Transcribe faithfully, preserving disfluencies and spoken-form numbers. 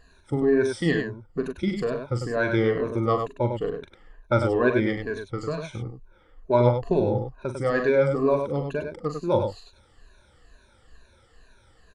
For we assume that Peter has the idea of the loved object as already in his possession, while Paul has the idea of the loved object as lost.